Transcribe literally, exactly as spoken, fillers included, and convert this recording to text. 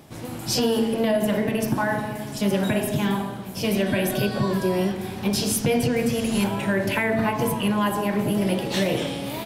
She knows everybody's part, she knows everybody's count, she knows what everybody's capable of doing, and she spends her routine and her entire practice analyzing everything to make it great.